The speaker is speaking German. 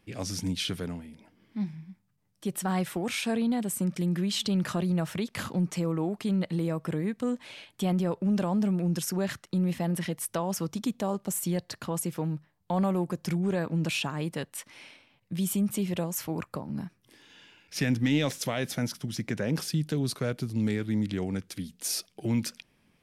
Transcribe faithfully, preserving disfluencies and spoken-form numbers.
als ein Nischenphänomen. Mhm. Die zwei Forscherinnen, das sind die Linguistin Carina Frick und Theologin Lea Gröbel, die haben ja unter anderem untersucht, inwiefern sich jetzt das, was digital passiert, quasi vom analogen Trauern unterscheidet. Wie sind Sie für das vorgegangen? Sie haben mehr als zweiundzwanzigtausend Gedenkseiten ausgewertet und mehrere Millionen Tweets. Und